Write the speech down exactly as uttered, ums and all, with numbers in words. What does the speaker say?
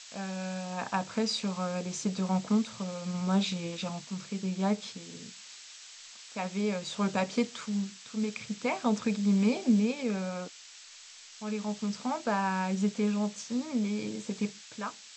Heu, après sur, heu, les sites de rencontres, heu, moi j'ai j'ai rencontré des gars qui qui avaient, heu, sur le papier tous tous mes «critères» entre guillemets, mais heu, en les rencontrant, bah, ils étaient gentils, mais c'était plat.